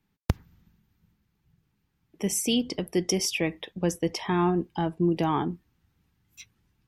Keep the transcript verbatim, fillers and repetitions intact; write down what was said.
The seat of the district was the town of Moudon.